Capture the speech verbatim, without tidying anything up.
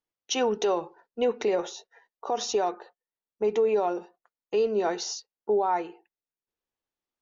jiwdo, niwclews, corsiog, meudwyol, einioes, bwâu.